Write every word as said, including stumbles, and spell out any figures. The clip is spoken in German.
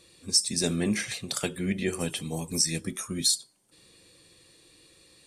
ist dieser menschlichen Tragödie heute Morgen sehr begrüßt.